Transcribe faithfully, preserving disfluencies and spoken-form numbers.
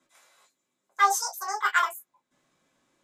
Поищи семейка Адамс.